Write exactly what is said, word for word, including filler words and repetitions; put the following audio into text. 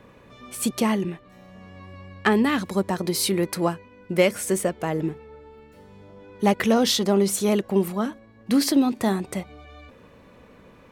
si calme. Un arbre par-dessus le toit berce sa palme. La cloche dans le ciel qu'on voit doucement teinte.